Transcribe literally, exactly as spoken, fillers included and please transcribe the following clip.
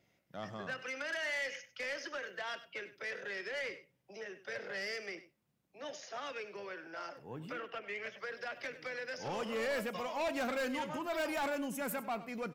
Ajá. La primera es que es verdad que el P R D ni el P R M no saben gobernar. Oye. Pero también es verdad que el P L D... Oye, ese, pero, oye, renu tú deberías renunciar a ese partido.